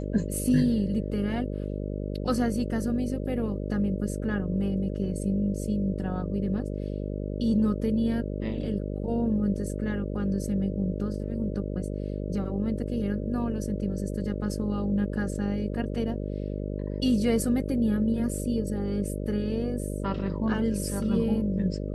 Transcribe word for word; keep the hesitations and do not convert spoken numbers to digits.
Sí, literal. O sea, sí, caso me hizo, pero también pues claro, me, me quedé sin, sin trabajo y demás. Y no tenía Sí. el cómo. Entonces, claro, cuando se me juntó, se me juntó, pues ya hubo un momento que dijeron, no, lo sentimos, esto ya pasó a una casa de cartera. Y yo eso me tenía a mí así, o sea, de estrés Se al rejunten, se cien. rejunten,